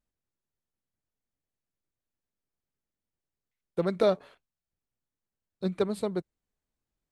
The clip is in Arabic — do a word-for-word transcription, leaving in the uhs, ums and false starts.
طب انت انت مثلا